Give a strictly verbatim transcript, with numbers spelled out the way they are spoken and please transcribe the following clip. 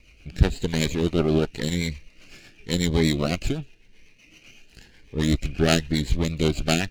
and customize your logo to look any, any way you want to. Or you can drag these windows back